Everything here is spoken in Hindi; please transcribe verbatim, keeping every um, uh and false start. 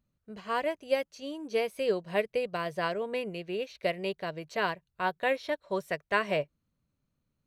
भारत या चीन जैसे उभरते बाजारों में निवेश करने का विचार आकर्षक हो सकता है।